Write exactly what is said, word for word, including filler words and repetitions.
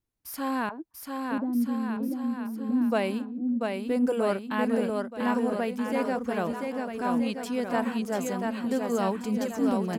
साहा साहा साहा साहा मुम्बाइ मुम्बाइ बेंगालर आरो लाहौर बायदि जायगाफोराव गावनि थियेटार हानजाजों लोगोआव दिन्थिफुंदोंमोन।